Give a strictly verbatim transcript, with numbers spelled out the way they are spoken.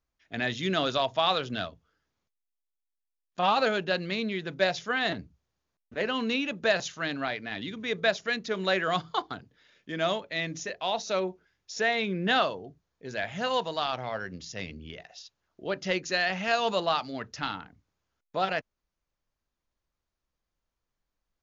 And as you know, as all fathers know, fatherhood doesn't mean you're the best friend. They don't need a best friend right now. You can be a best friend to them later on, you know, and also saying no is a hell of a lot harder than saying yes. What takes a hell of a lot more time. But I